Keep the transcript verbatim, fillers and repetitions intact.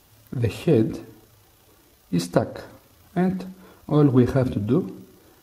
The head is stuck, and all we have to do